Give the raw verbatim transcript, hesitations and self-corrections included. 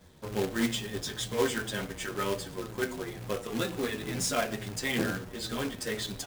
will reach its exposure temperature relatively quickly, but the liquid inside the container is going to take some